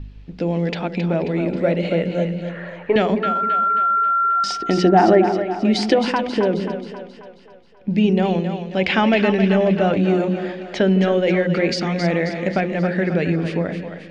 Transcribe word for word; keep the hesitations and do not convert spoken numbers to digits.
the one we're talking about where you write a hit and then, you know, into that, like, you still have to be known. Like, how am I going to know about you to know that you're a great songwriter if I've never heard about you before?